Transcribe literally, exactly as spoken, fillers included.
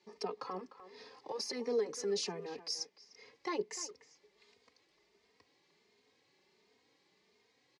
dot com or see the links in the show notes. Thanks.